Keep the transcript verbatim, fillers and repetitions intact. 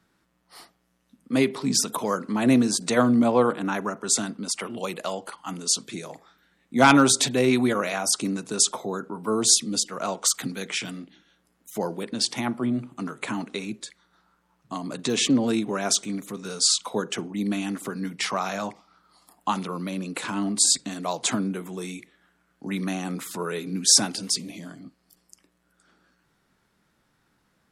May it please the court, my name is Darren Miller and I represent Mister Lloyd Elk on this appeal. Your Honors, today we are asking that this court reverse Mister Elk's conviction for witness tampering under count eight. Um, additionally, we're asking for this court to remand for a new trial on the remaining counts and alternatively remand for a new sentencing hearing.